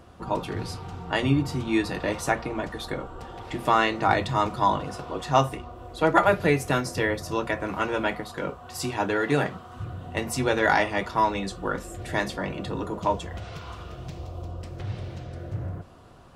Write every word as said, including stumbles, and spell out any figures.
cultures, I needed to use a dissecting microscope to find diatom colonies that looked healthy. So I brought my plates downstairs to look at them under the microscope to see how they were doing, and see whether I had colonies worth transferring into a local culture.